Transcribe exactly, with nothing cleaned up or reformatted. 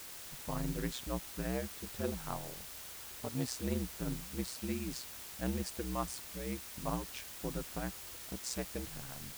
The finder is not there to tell how, but Miss Linton, Miss Lees, and Mister Musgrave vouch for the fact at second hand.